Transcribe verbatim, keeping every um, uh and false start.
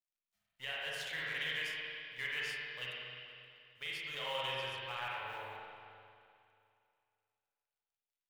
Yeah, that's true. And you're just, you're just like, basically all it is is I have a role.